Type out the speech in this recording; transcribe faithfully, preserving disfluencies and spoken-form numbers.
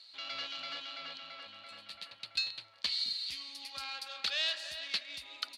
You are the best thing.